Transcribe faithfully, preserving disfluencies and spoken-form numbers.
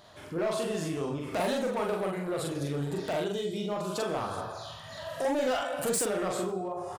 Velocity zero होगी। पहले तो point of contact velocity zero नहीं थी, पहले तो वी नॉट तो चल रहा था, ओमेगा फिर से लगना शुरू हुआ।